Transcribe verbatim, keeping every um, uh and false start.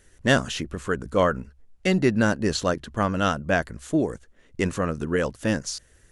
Now she preferred the garden, and did not dislike to promenade back and forth in front of the railed fence.